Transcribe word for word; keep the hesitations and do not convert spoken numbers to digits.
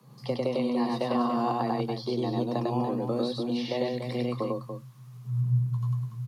Caterina Ferrara, avec qui il a notamment le boss Michel Greco.